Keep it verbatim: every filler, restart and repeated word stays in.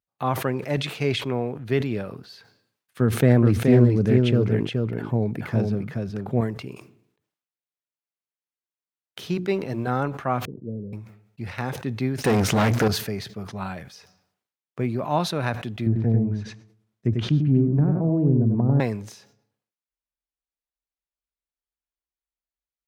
offering educational videos for families for dealing with their children, children home because home of because of quarantine. Keeping a nonprofit running, you have to do things like those Facebook Lives, but you also have to do things that keep you not only in the minds